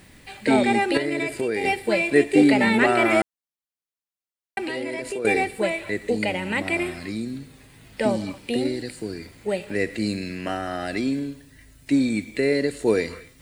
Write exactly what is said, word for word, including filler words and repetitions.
Títere fue, de Timarín, títere fue, de Timarín, títere fue.